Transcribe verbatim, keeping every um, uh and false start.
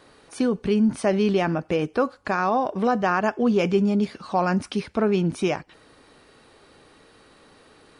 Ciju princa Vilijama petog kao vladara Ujedinjenih holandskih provincija.